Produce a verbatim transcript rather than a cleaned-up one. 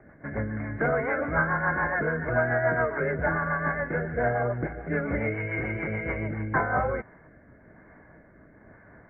So you might as well resign yourself to me. Oh,